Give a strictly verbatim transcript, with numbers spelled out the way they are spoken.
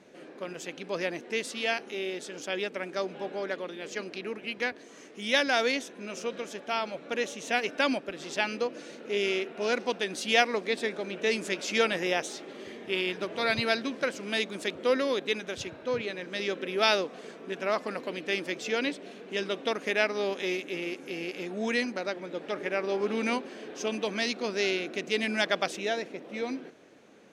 con los equipos de anestesia, eh, se nos había trancado un poco la coordinación quirúrgica y a la vez nosotros estábamos precisa, estamos precisando eh, poder potenciar lo que es el Comité de Infecciones de A C E. El doctor Aníbal Dutra es un médico infectólogo que tiene trayectoria en el medio privado de trabajo en los comités de infecciones, y el doctor Gerardo eh, eh, Eguren, ¿verdad? Como el doctor Gerardo Bruno, son dos médicos de, que tienen una capacidad de gestión